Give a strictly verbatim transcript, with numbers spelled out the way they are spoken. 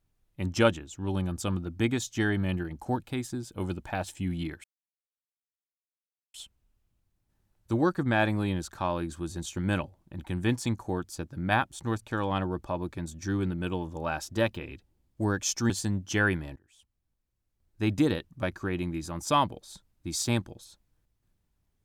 and judges ruling on some of the biggest gerrymandering court cases over the past few years. The work of Mattingly and his colleagues was instrumental in convincing courts that the maps North Carolina Republicans drew in the middle of the last decade were extreme gerrymanders. They did it by creating these ensembles, these samples.